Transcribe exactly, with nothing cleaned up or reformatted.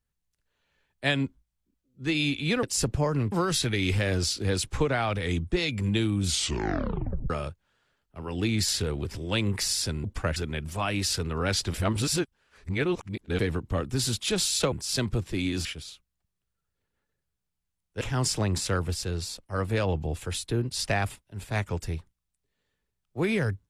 And the university has has put out a big news uh, a release uh, with links and present advice and the rest of them. This is the favorite part. This is just so sympathy is just. The counseling services are available for students, staff, and faculty. We are